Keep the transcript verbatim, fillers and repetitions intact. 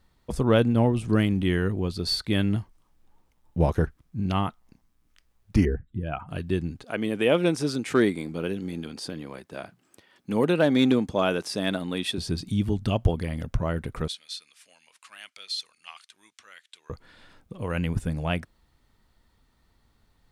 The red-nosed reindeer was a skin walker, not deer. Yeah, I didn't. I mean, the evidence is intriguing, but I didn't mean to insinuate that. Nor did I mean to imply that Santa unleashes his evil doppelganger prior to Christmas in the form of Krampus or Nacht Ruprecht or, or anything like that.